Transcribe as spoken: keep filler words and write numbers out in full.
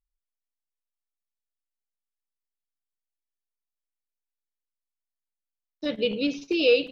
So did we see eight